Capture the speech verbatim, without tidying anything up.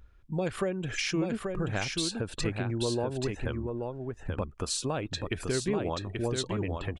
My friend should My friend perhaps should have taken perhaps you along with him, you along with him. But the slight, but if, the there slight one, if was there be one,